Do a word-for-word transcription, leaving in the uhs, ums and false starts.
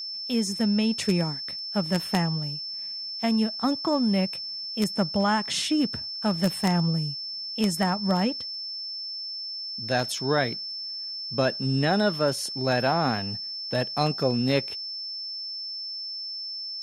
is the matriarch of the family, and your Uncle Nick is the black sheep of the family. Is that right? That's right. But none of us let on that Uncle Nick